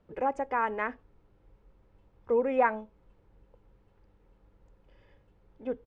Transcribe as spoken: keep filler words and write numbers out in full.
ราชการนะรู้หรือยังหยุด